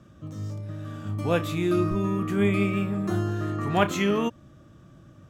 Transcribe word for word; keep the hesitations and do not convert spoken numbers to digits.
What you dream from what you